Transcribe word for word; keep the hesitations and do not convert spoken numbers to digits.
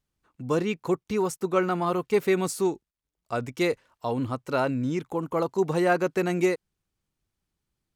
ಬರೀ ಖೊಟ್ಟಿ ವಸ್ತುಗಳ್ನ ಮಾರೋಕೇ ಫೇಮಸ್ಸು, ಅದ್ಕೆ ಅವ್ನ್ ಹತ್ರ ನೀರ್ ಕೊಂಡ್ಕೊಳಕ್ಕೂ ಭಯ ಆಗತ್ತೆ ನಂಗೆ.